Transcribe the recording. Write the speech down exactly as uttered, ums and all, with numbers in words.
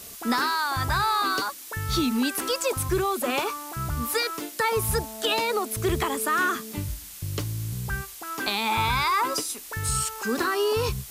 なあなあ、秘密基地作ろうぜ。絶対すっげえの作るからさ。えー、し宿題